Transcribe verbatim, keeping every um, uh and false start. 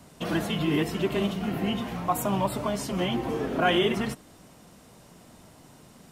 Por esse dia, e esse dia que a gente divide, passando o nosso conhecimento para eles, eles